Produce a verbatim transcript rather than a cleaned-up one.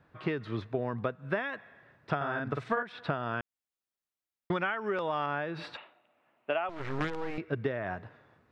kids was born, but that time, the first time, when I realized that I was really a dad.